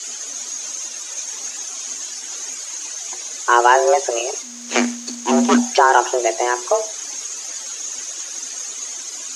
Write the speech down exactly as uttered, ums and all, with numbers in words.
आवाज में सुनिए, हम चार ऑप्शन देते हैं आपको।